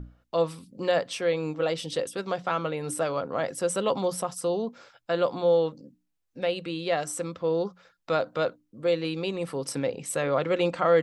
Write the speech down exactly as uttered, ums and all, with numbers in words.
of nurturing relationships with my family and so on, right? So it's a lot more subtle, a lot more maybe, yeah, simple, but but really meaningful to me. So I'd really encourage